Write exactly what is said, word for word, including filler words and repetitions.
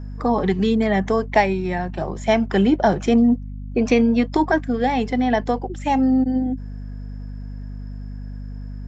cơ hội được đi nên là tôi cày uh, kiểu xem clip ở trên trên trên YouTube các thứ này, cho nên là tôi cũng xem